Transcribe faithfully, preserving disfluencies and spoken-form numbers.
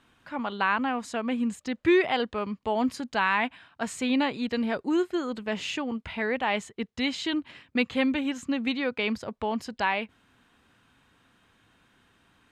kommer Lana jo så med hendes debutalbum Born to Die, og senere i den her udvidede version Paradise Edition med kæmpe hitsene Video Games og Born to Die.